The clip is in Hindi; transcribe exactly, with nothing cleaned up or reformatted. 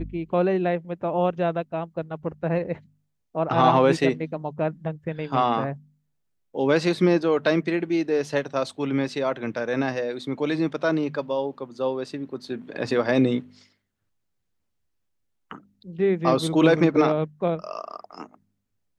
क्योंकि कॉलेज लाइफ में तो और ज्यादा काम करना पड़ता है और हाँ हाँ, आराम भी वैसे करने का मौका ढंग से नहीं मिलता हाँ। है। और वैसे उसमें जो टाइम पीरियड भी सेट था, स्कूल में से आठ घंटा रहना है, उसमें कॉलेज में पता नहीं कब आओ कब जाओ, वैसे भी कुछ ऐसे है नहीं। जी जी और स्कूल बिल्कुल लाइफ में बिल्कुल अपना आपका।